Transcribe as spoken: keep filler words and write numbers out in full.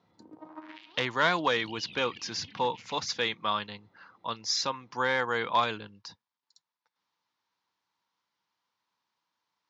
A railway was built to support phosphate mining on Sombrero Island.